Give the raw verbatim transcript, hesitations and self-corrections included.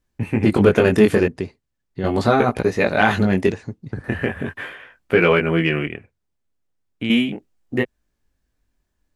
Y completamente diferente. Y vamos a apreciar. Ah, no mentira. Pero bueno, muy bien, muy bien. Y